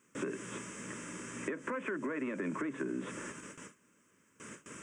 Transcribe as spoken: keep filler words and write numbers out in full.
If pressure gradient increases,